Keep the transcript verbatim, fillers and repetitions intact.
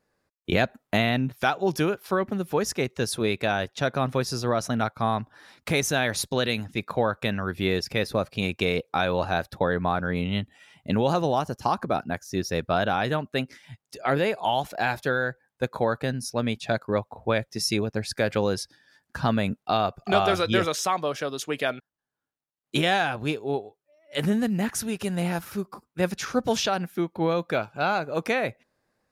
Yep, and that will do it for Open the Voice Gate this week. Uh, check on voices of wrestling dot com. Case and I are splitting the Cork and reviews. Case will have King of Gate. I will have Toryumon Reunion. And we'll have a lot to talk about next Tuesday, but I don't think... Are they off after the Corkins? Let me check real quick to see what their schedule is coming up. No, there's a uh, there's yeah. a Sambo show this weekend. Yeah, we... Well, and then the next weekend they have Fuku, they have a triple shot in Fukuoka. Ah, okay.